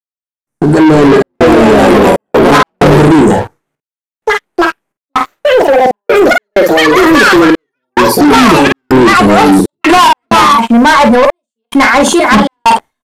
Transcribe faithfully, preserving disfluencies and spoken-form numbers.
delle ما عندنا احنا عايشين على